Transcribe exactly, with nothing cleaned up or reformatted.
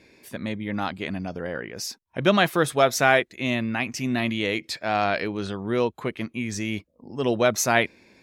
that maybe you're not getting in other areas. I built my first website in nineteen ninety-eight. Uh, it was a real quick and easy little website.